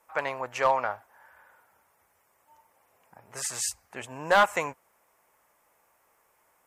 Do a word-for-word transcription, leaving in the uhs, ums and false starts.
happening with Jonah. This is, there's nothing